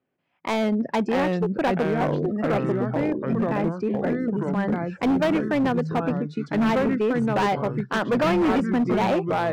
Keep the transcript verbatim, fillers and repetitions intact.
And I did and actually put up a poll about the group, and you guys did vote for this one. And you voted for another topic if you tried with this, but um, we're going with this one today.